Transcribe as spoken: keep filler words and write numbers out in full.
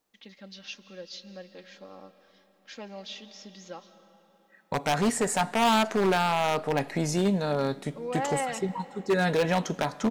Quelqu'un dire chocolatine malgré que je sois, que je sois dans le sud, c'est bizarre. Bon, Paris, c'est sympa hein, pour, la, pour la cuisine. Tu, ouais. tu trouves facilement tous tes ingrédients tout partout.